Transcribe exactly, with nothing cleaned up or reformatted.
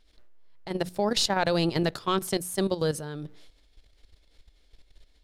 and the foreshadowing and the constant symbolism